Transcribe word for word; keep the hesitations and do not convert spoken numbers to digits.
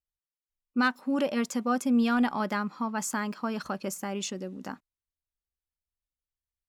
مقهور ارتباط میان آدم‌ها و سنگ‌های خاکستری شده بودم.